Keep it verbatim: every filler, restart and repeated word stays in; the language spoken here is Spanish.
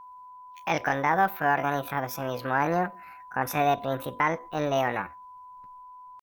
El condado fue organizado ese mismo año con sede principal en Leona.